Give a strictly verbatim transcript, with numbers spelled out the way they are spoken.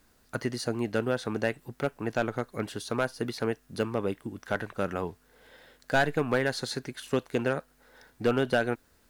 अतिथि सङ्घी दनुवार सामुदायिक उपप्रक नेता लेखक अंशु समाजसेवी समेत जम्मा भएको उद्घाटन गर्न हो। कार्यक्रम महिला सशक्तिकरण स्रोत केन्द्र दनुवार जागरण